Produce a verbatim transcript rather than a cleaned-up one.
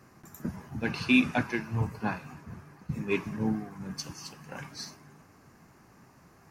But he uttered no cry, he made no movements of surprise.